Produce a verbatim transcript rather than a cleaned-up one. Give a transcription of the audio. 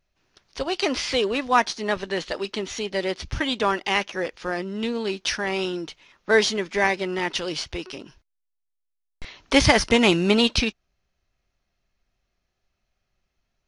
So we can see, we've watched enough of this that we can see that it's pretty darn accurate for a newly trained version of Dragon Naturally Speaking. This has been a mini tutorial.